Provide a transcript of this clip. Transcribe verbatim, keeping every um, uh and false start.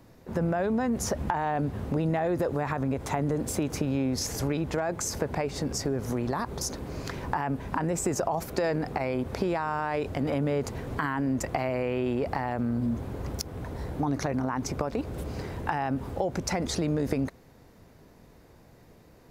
At the moment, um, we know that we're having a tendency to use three drugs for patients who have relapsed. Um, and this is often a P I, an I M I D, and a um, monoclonal antibody, um, or potentially moving